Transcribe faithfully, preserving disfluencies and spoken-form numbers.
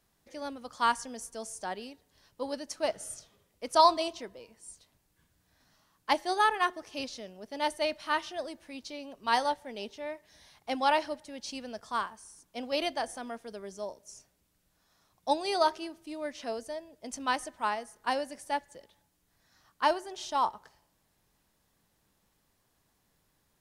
The curriculum of a classroom is still studied, but with a twist. It's all nature-based. I filled out an application with an essay passionately preaching my love for nature and what I hope to achieve in the class, and waited that summer for the results. Only a lucky few were chosen, and to my surprise, I was accepted. I was in shock.